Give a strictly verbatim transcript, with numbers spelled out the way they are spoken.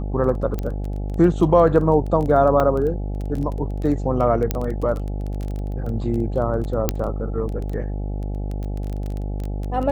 पूरा लगता रहता है। फिर सुबह जब मैं उठता हूँ ग्यारह बारह बजे, फिर मैं उठते ही फ़ोन लगा लेता हूँ एक बार, हाँ जी क्या हाल चाल, क्या कर रहे हो करके। हाँ